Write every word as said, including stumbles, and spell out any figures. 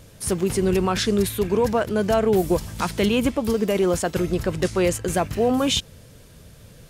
Вытянули машину из сугроба на дорогу. Автоледи поблагодарила сотрудников Дэ Пэ Эс за помощь.